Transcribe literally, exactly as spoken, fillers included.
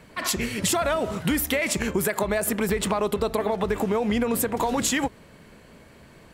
Chorão, do skate. O Zé Colmeia simplesmente parou toda a troca pra poder comer um Minion, não sei por qual motivo.